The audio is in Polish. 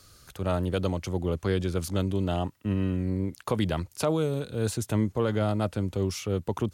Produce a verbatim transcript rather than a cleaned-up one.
która nie wiadomo, czy w ogóle pojedzie ze względu na mm, kowida. Cały system polega na tym, to już pokrótce